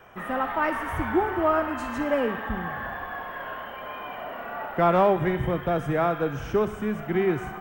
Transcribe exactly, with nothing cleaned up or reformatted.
Ela faz o segundo ano de Direito. Carol vem fantasiada de chaussés gris.